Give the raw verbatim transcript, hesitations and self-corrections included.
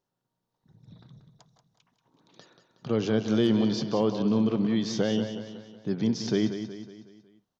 Projeto de Lei Municipal de número mil e cem, de vinte e seis